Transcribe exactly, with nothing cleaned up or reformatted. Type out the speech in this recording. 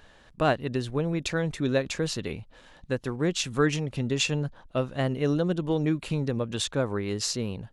But it is when we turn to electricity that the rich virgin condition of an illimitable new kingdom of discovery is seen.